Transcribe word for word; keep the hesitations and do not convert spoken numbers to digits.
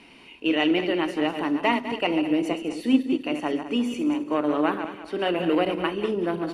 Y realmente una ciudad fantástica, la influencia jesuítica es altísima en Córdoba, es uno de los lugares más lindos, no